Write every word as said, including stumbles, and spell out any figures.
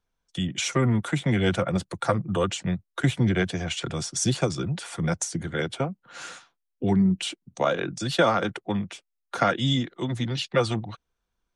die schönen Küchengeräte eines bekannten deutschen Küchengeräteherstellers sicher sind, vernetzte Geräte. Und weil Sicherheit und K I irgendwie nicht mehr so